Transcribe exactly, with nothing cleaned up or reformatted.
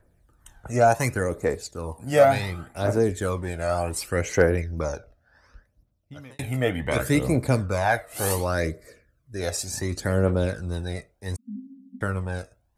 Yeah, I think they're okay still. Yeah. I mean, Isaiah Joe being out is frustrating, but he may, he may be back. If he though. can come back for like the S E C tournament and then the N C double A tournament,